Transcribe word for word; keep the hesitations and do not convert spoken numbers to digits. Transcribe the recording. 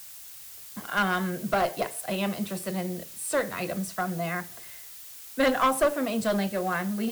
Um, but yes, I am interested in certain items from there. Then also from Angel Naked One, we